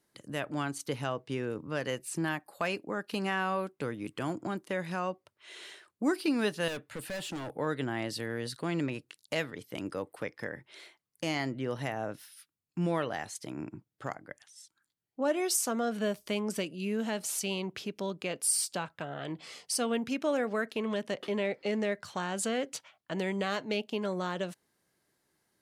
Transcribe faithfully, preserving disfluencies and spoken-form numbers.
that wants to help you, but it's not quite working out or you don't want their help, working with a professional organizer is going to make everything go quicker, and you'll have more lasting progress. What are some of the things that you have seen people get stuck on? So when people are working with it in, a, in their closet and they're not making a lot of